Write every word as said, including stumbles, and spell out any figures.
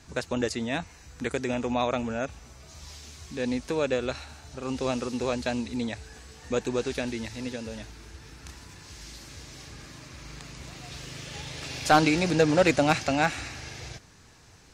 bekas pondasinya dekat dengan rumah orang benar. Dan itu adalah runtuhan-runtuhan candi ininya, batu-batu candinya. Ini contohnya. Candi ini benar-benar di tengah-tengah